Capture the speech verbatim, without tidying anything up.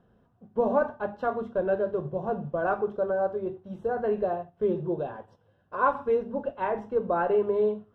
बहुत अच्छा कुछ करना चाहते हो, बहुत बड़ा कुछ करना चाहते हो, ये तीसरा तरीका है फेसबुक एड्स। आप फेसबुक एड्स के बारे में